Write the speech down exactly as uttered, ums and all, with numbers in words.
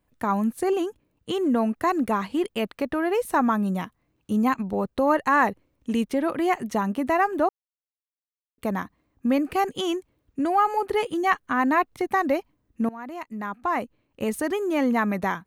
ᱠᱟᱣᱩᱱᱥᱮᱞᱤᱝ ᱤᱧ ᱱᱚᱝᱠᱟᱱ ᱜᱟᱹᱦᱤᱨ ᱮᱴᱠᱮᱴᱚᱲᱮ ᱨᱮᱭ ᱥᱟᱢᱟᱝᱤᱧᱟᱹ ᱾ ᱤᱧᱟᱹᱜ ᱵᱚᱛᱚᱨ ᱟᱨ ᱞᱤᱪᱟᱹᱲᱚᱜ ᱨᱮᱭᱟᱜ ᱡᱟᱸᱜᱮ ᱫᱟᱨᱟᱢ ᱫᱚ ᱠᱟᱱᱟ, ᱢᱮᱱᱠᱷᱟᱱ ᱤᱧ ᱱᱚᱶᱟ ᱢᱩᱫᱽᱨᱮ ᱤᱧᱟᱹᱜ ᱟᱱᱟᱴ ᱪᱮᱛᱟᱱ ᱨᱮ ᱱᱚᱶᱟ ᱨᱮᱭᱟᱜ ᱱᱟᱯᱟᱭ ᱮᱥᱮᱨᱤᱧ ᱧᱮᱞ ᱧᱟᱢ ᱮᱫᱟ ᱾